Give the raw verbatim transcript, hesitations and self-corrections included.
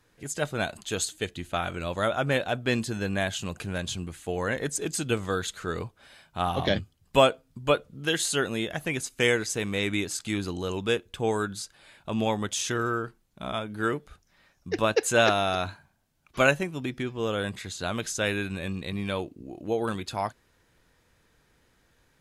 It's definitely not just fifty-five and over. I, I mean, I've been to the national convention before. It's it's a diverse crew. Um, okay. But but there's certainly, I think it's fair to say maybe it skews a little bit towards a more mature uh, group. But uh, but I think there'll be people that are interested. I'm excited, and, and, and you know, what we're going to be talking